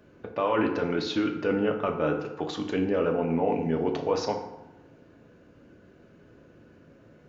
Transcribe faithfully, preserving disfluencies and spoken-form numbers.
La parole est à Monsieur Damien Abad, pour soutenir l'amendement numéro trois cent.